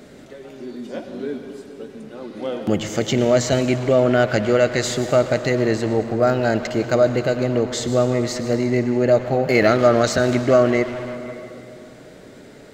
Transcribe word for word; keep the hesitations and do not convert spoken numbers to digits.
Mu kifo kino wasangiddwawo n'akajoola k'essuuka akateeberezebwa okubanga nti ke kabadde kagenda okusibwamu ebisigaliro ebiwerako era nga wano wasangiddwawo ne